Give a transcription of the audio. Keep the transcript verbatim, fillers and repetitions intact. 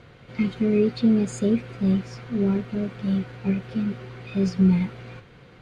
After reaching a safe place, Wargo gave Arkin his map.